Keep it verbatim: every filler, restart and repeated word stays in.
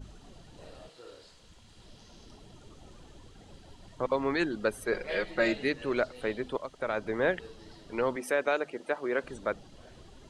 هو ممل بس فايدته، لا فايدته اكتر على الدماغ، ان هو بيساعد عقلك يرتاح ويركز بعد